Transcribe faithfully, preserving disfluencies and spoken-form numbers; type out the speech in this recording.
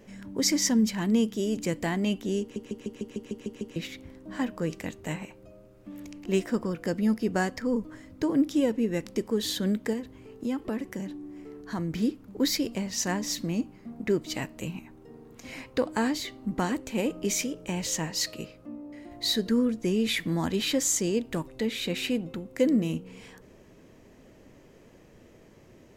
उसे समझाने की, जताने की हर कोई करता है। लेखक और कवियों की बात हो तो उनकी अभिव्यक्ति को सुनकर या पढ़कर हम भी उसी एहसास में डूब जाते हैं। तो आज बात है इसी एहसास की। सुदूर देश मॉरिशस से डॉक्टर शशि दुगन ने